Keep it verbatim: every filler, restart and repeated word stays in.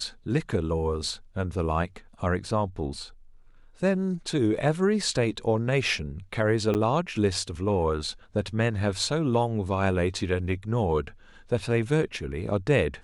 Acts, liquor laws, and the like are examples. Then, too, every state or nation carries a large list of laws that men have so long violated and ignored that they virtually are dead.